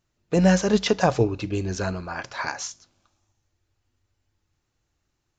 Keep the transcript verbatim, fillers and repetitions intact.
به نظر چه تفاوتی بین زن و مرد هست؟